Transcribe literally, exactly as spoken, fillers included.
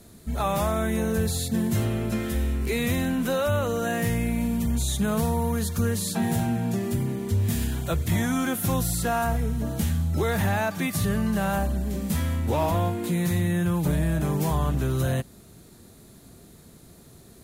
Are you listening? In the lane, snow is glistening, a beautiful sight. We're happy tonight, walking in a winter wonderland.